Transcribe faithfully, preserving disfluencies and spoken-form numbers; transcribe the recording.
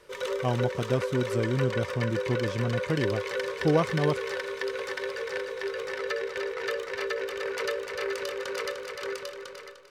او مقدسو ځایونو د خوندیتوب ژمنه کړې وه، خو وخت نه وخت